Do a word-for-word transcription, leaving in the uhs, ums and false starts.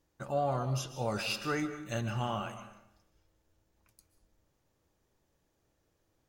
Arms are straight and high.